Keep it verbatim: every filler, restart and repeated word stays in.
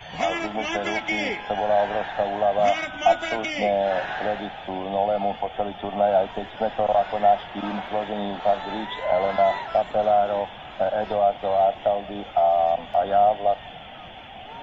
Ruky sa bola obrovská úľava absolútne kredit tu Nolému po celý turnaj, aj keď sme to ako náš tým zložený Kazrič, Elena Capelaro, Eduardo Artaldi a, a ja vlastne